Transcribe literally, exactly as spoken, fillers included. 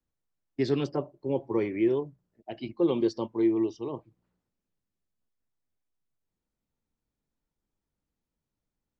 Y eso no está como prohibido. Aquí en Colombia están prohibidos los zoológicos.